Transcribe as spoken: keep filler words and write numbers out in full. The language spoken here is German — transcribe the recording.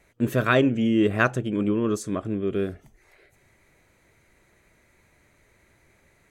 ein Verein wie Hertha gegen Union oder so machen würde.